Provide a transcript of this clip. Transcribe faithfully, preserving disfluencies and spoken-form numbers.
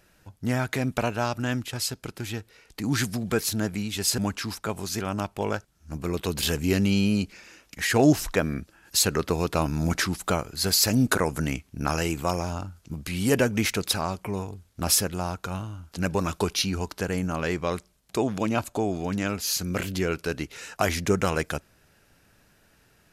o nějakém pradávném čase, protože ty už vůbec neví, že se močůvka vozila na pole. No bylo to dřevěný, šoufkem se do toho ta močůvka ze senkrovny nalejvala. Běda, když to cáklo na sedláka nebo na kočího, který nalejval. Tou voňavkou voněl, smrděl tedy až do daleka.